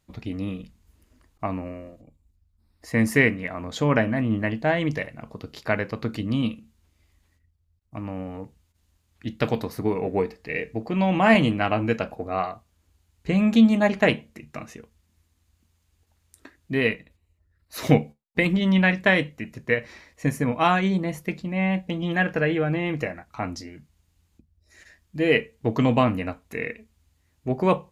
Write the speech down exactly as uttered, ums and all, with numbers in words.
時に、あの、先生にあの将来何になりたいみたいなこと聞かれた時に、あの、言ったことをすごい覚えてて、僕の前に並んでた子が、ペンギンになりたいって言ったんですよ。で、そう、ペンギンになりたいって言ってて、先生も、ああ、いいね、素敵ね、ペンギンになれたらいいわね、みたいな感じで、僕の番になって、僕は